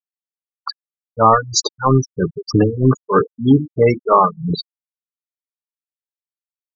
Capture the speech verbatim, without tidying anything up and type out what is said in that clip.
Garnes Township is named for E. K. Garnes.